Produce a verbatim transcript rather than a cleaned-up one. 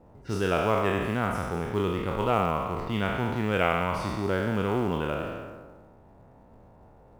della Guardia di Finanza come quello di Capodanno a Cortina continueranno, assicura il numero uno della